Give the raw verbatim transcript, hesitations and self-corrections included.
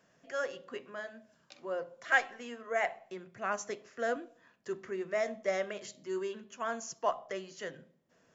Medical equipment were tightly wrapped in plastic film to prevent damage during transportation.